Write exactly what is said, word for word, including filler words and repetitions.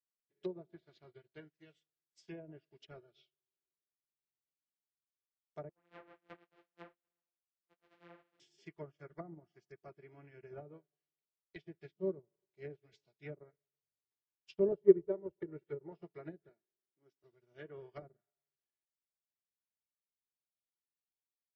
todas esas advertencias sean escuchadas. Para si conservamos este patrimonio heredado, ese tesoro que es nuestra tierra, solo si evitamos que nuestro hermoso planeta, nuestro verdadero hogar,